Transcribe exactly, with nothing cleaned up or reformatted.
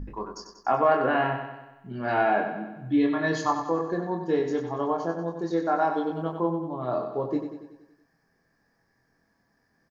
করেছে। আবার বিয়ে মানে সম্পর্কের মধ্যে যে ভালোবাসার মধ্যে যে তারা বিভিন্ন রকম প্রতি